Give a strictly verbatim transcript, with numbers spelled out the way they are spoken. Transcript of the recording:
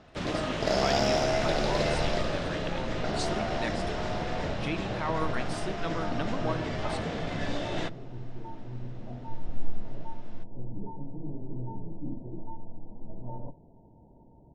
J D Power ranks Sleep Number number one in custom.